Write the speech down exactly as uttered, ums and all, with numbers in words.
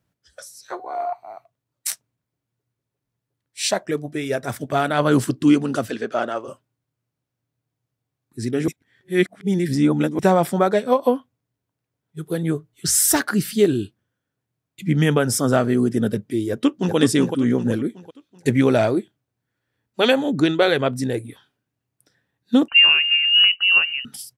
Chaque le pour payer, ta font pas en avant, il faut tout le monde qui fait le fait pas en avant. Président, et ministre dit, on va faire bagay, oh oh. Yo prennent yo, yo sacrifié et puis même sans avoir été dans tête pays. Tout le monde connaissait yo tout yo oui. Et puis yo là oui. Moi même mon green bagay m'a dit nèg yo. Nous